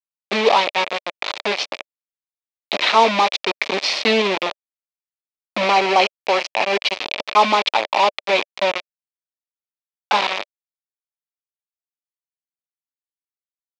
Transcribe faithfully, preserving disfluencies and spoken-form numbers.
who I am as a person and how much they consume my life force energy and how much I operate from uh,